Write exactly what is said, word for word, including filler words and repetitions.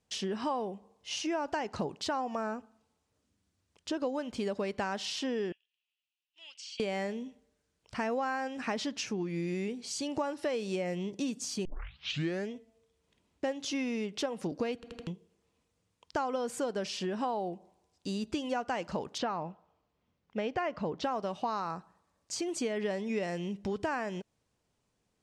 时候需要戴口罩吗？这个问题的回答是，目前台湾还是处于新冠肺炎疫情前，根据政府规定，倒垃圾的时候一定要戴口罩。没戴口罩的话，清洁人员不但